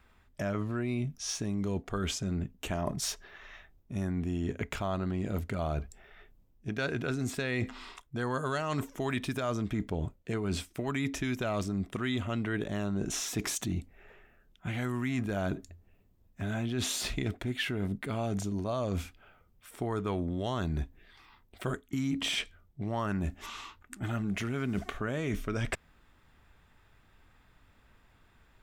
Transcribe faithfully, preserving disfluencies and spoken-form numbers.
Every single person counts in the economy of God. It, do, it doesn't say there were around forty-two thousand people. It was forty-two thousand three hundred sixty. I read that and I just see a picture of God's love for the one, for each one. And I'm driven to pray for that